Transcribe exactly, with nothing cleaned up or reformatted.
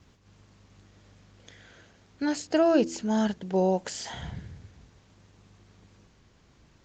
настроить смарт бокс